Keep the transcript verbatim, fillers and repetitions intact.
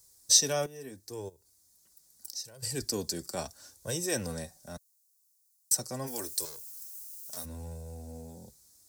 調べると調べるとというか、まあ、以前のねあ遡るとあの